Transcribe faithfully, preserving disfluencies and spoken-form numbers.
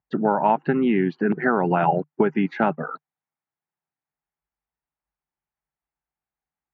were often used in parallel with each other.